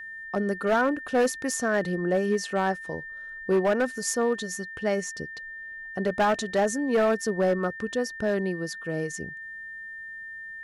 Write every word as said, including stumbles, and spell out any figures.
On the ground close beside him lay his rifle, where one of the soldiers had placed it, and about a dozen yards away Maputa's pony was grazing.